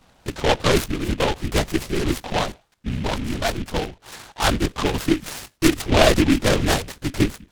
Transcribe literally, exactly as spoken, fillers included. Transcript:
because personally though, the atmosphere is quite monumental, and of course it's, it's where do we go next, because